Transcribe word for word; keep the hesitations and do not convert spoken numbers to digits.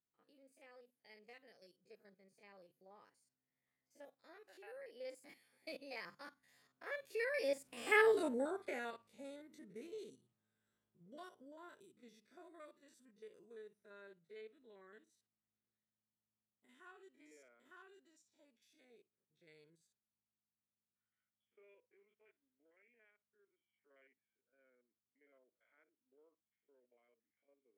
even Sally, and definitely different than Sally Floss. So I'm curious, yeah, I'm curious how the workout came to be. What, what, because you co-wrote this with, with uh, David Lawrence. How did this, yeah. how did this take shape, James? So it was like right after the strikes, and, you know, hadn't worked for a while because of